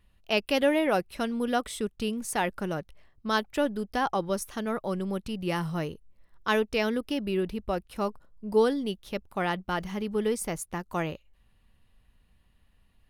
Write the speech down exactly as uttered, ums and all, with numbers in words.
একেদৰে ৰক্ষণমূলক শ্বুটিং চাৰ্কলত মাত্ৰ দুটা অৱস্থানৰ অনুমতি দিয়া হয় আৰু তেওঁলোকে বিৰোধী পক্ষক গ'ল নিক্ষেপ কৰাত বাধা দিবলৈ চেষ্টা কৰে।